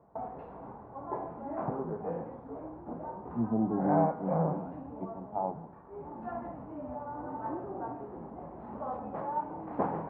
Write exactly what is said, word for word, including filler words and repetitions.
Even the world become powerful.